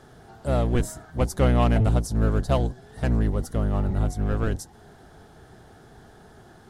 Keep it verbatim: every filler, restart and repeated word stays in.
uh, with what's going on in the Hudson River. Tell Henry what's going on in the Hudson River. It's